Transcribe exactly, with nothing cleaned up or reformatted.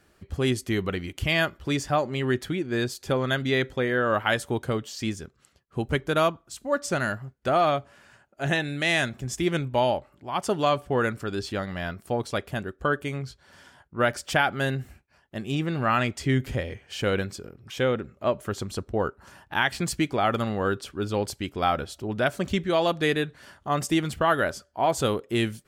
please do. But if you can't, please help me retweet this till an N B A player or a high school coach sees it. Who picked it up? SportsCenter. Duh. And man, can Stephen ball? Lots of love poured in for this young man. Folks like Kendrick Perkins, Rex Chapman, and even Ronnie two K showed into, showed up for some support. Actions speak louder than words. Results speak loudest. We'll definitely keep you all updated on Stephen's progress. Also, if